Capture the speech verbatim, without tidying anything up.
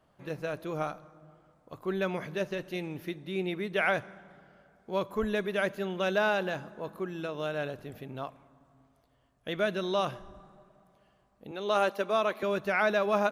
محدثاتها وكل محدثة في الدين بدعة وكل بدعة ضلالة وكل ضلالة في النار. عباد الله، إن الله تبارك وتعالى وهب